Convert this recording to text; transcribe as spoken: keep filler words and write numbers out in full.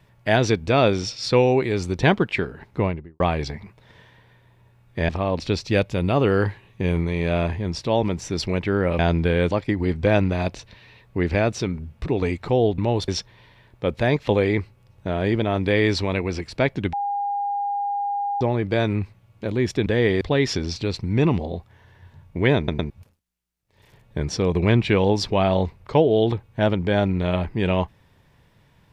As it does, so is the temperature going to be rising. And it's just yet another in the uh, installments this winter, uh, and uh, lucky we've been that we've had some brutally cold most days, but thankfully, uh, even on days when it was expected to be, it's only been, at least in day places, just minimal wind. And so the wind chills, while cold, haven't been, uh, you know,